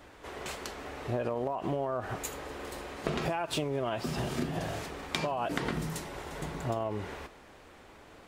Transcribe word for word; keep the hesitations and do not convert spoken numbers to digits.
Had a lot more patching than I thought. Um,